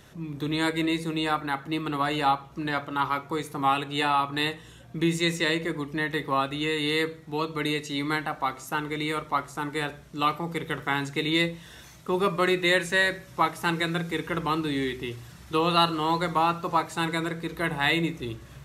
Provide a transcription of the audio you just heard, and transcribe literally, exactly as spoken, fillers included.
दुनिया की नहीं सुनी, आपने अपनी मनवाई, आपने अपना हक को इस्तेमाल किया, आपने बीसीसीआई के घुटने टिकवा दिए। ये बहुत बड़ी अचीवमेंट है पाकिस्तान के लिए और पाकिस्तान के लाखों क्रिकेट फैंस के लिए, क्योंकि बड़ी देर से पाकिस्तान के अंदर क्रिकेट बंद हुई हुई थी। दो हज़ार नौ के बाद तो पाकिस्तान के अंदर क्रिकेट है ही नहीं थी।